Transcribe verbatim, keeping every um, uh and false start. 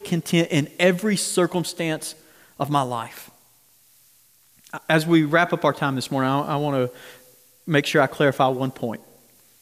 content in every circumstance of my life. As we wrap up our time this morning, I, I want to make sure I clarify one point.